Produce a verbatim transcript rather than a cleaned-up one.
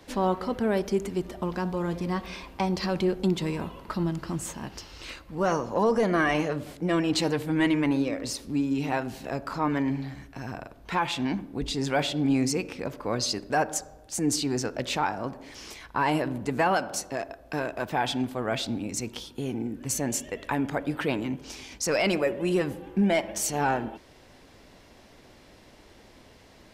For cooperated with Olga Borodina, and how do you enjoy your common concert? Well, Olga and I have known each other for many, many years. We have a common uh, passion, which is Russian music, of course. That's since she was a child. I have developed a, a, a passion for Russian music in the sense that I'm part Ukrainian. So anyway, we have met uh,